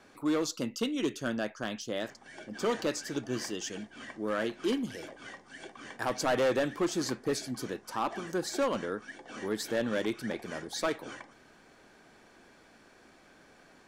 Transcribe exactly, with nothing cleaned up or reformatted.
Wheels continue to turn that crankshaft until it gets to the position where I inhale. Outside air then pushes the piston to the top of the cylinder, where it's then ready to make another cycle.